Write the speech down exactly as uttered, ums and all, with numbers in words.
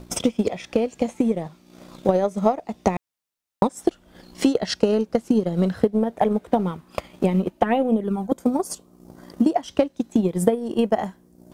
مصر في أشكال كثيرة، ويظهر التعاون في مصر في أشكال كثيرة من خدمة المجتمع. يعني التعاون اللي موجود في مصر ليه أشكال كتير، زي إيه بقى؟